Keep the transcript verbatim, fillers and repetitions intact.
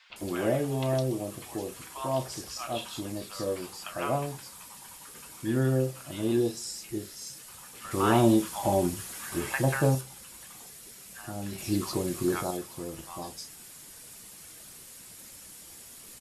Wherever I want to call the process up to an service around, here an alias is running on reflector, and he's going to apply for the process.